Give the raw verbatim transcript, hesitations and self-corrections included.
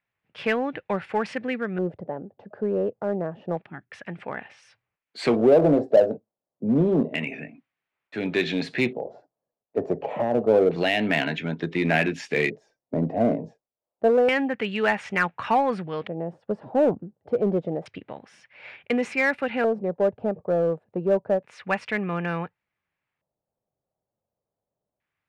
killed or forcibly removed them to create our national parks and forests. So wilderness doesn't mean anything to indigenous peoples. It's a category of land management that the United States maintains. The land that the U S now calls wilderness was home to indigenous peoples. In the Sierra foothills near Board Camp Grove, the Yokuts, Western Mono,